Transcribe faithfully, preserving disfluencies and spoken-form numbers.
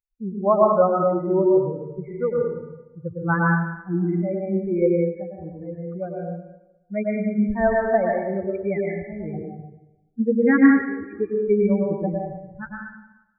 He walked down the road of the shore, the black and shaking beard settled his clothes, making his pale face look yet paler, and the jacket which seemed all the better,